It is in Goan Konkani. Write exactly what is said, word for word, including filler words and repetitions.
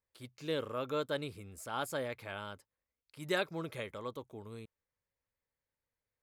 कितलें रगत आनी हिंसा आसा ह्या खेळांत. कित्याक म्हूण खेळटलो तो कोणूय?